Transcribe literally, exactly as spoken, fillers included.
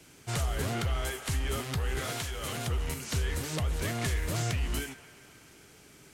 drei, vier,